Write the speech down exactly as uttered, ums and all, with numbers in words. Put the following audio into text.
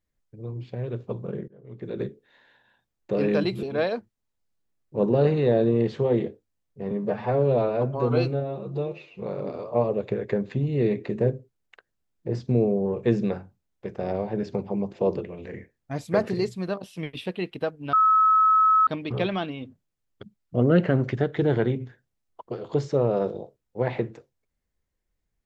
انا مش عارف والله بيعملوا كده ليه. انت ليك طيب. في قرايه؟ والله يعني شوية، يعني بحاول على طب قد ما قريت؟ انا اقدر آه، اقرا كده. كان في كتاب اسمه إزمة، بتاع واحد اسمه محمد فاضل ولا ايه. انا كان سمعت في الاسم ده بس مش فاكر الكتاب نا- كان آه. بيتكلم عن ايه؟ والله كان كتاب كده غريب. قصة واحد